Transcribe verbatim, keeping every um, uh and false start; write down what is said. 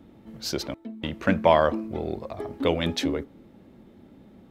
system. The print bar will uh, go into a